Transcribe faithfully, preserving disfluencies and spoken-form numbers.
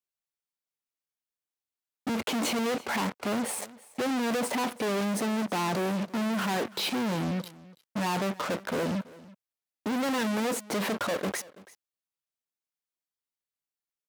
With continued practice, you'll notice how feelings in the body and the heart change rather quickly. Even our most difficult experiences